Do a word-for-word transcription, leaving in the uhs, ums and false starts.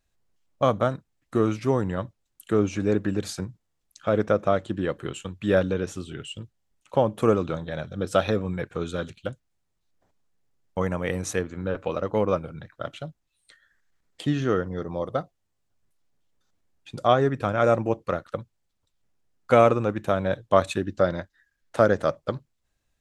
Aa, ben gözcü oynuyorum. Gözcüleri bilirsin. Harita takibi yapıyorsun. Bir yerlere sızıyorsun. Kontrol alıyorsun genelde. Mesela Heaven Map'i özellikle. Oynamayı en sevdiğim map olarak oradan örnek vereceğim. Killjoy oynuyorum orada. Şimdi A'ya bir tane alarm bot bıraktım. Garden'a bir tane, bahçeye bir tane taret attım.